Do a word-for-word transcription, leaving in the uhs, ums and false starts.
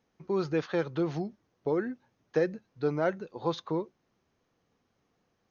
Compose des frères Devoux, Paul, Ted, Donald, Roscoe.